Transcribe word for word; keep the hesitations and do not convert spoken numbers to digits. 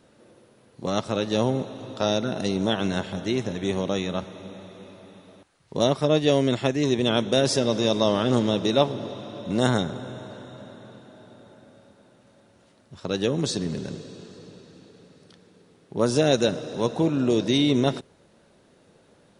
وأخرجه قال أي معنى حديث أبي هريرة. وأخرجه من حديث ابن عباس رضي الله عنهما بلفظ نهى، أخرجه مسلم لنا، وزاد وكل ذي مخ